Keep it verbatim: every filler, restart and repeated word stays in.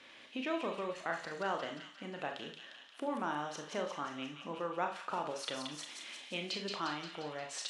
He drove over with Arthur Weldon, in the buggy, four miles of hill climbing over rough cobblestones into the pine forest.